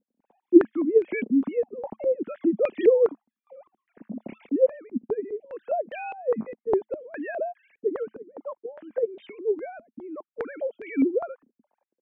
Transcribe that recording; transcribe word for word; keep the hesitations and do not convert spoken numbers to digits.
Y estuviese viviendo esa situación. Bien, seguimos acá en esta mañana en el segmento Ponte en su lugar y nos ponemos en el lugar